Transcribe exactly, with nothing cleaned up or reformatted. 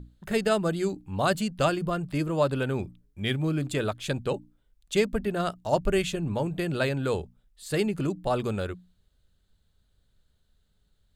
Qaeda మరియు మాజీ Taliban తీవ్రవాదులను నిర్మూలించే లక్ష్యంతో చేపట్టిన ఆపరేషన్ మౌంటైన్ లయన్లో సైనికులు పాల్గొన్నారు.